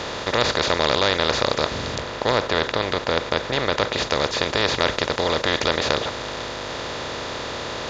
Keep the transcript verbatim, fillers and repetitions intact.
on raske samale lainele saada. Kohati võib tunduda, et need nimme takistavad sind eesmärkide poole püüdlemisel.